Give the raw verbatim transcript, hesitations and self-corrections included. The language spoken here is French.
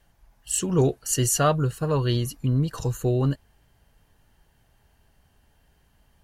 Sous l'eau, ces sables favorisent une microfaune